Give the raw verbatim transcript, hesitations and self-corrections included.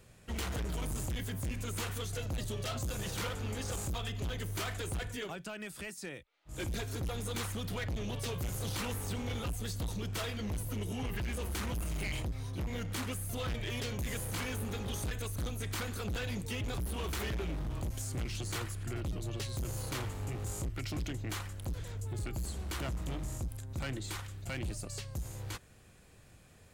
Mein größtes Defizit ist selbstverständlich und anständig rappen. Ich hab Farid neu gefragt, wer sagt dir? Halt deine Fresse! Dein Pad wird langsam, es wird wacken, Mutter, willst du Schluss? Junge, lass mich doch mit deinem Mist in Ruhe, wie dieser Fluss. Junge, du bist so ein elendiges Wesen, denn du scheiterst konsequent dran, deinen Gegner zu erwähnen. Ups, Mensch, das ist jetzt blöd, also das ist jetzt, ja, hm, wird schon stinken. Das ist jetzt, ja, ne? Peinlich, peinlich ist das.